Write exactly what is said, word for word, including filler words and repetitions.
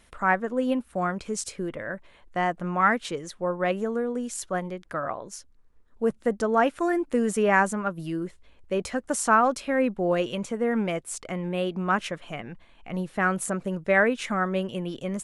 privately informed his tutor that the Marches were regularly splendid girls. With the delightful enthusiasm of youth, they took the solitary boy into their midst and made much of him, and he found something very charming in the innocent